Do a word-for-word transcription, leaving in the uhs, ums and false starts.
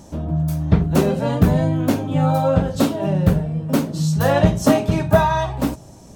Living in your chest, let it take you back.